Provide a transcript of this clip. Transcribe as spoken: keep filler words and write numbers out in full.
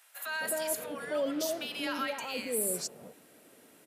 First is for launch media ideas.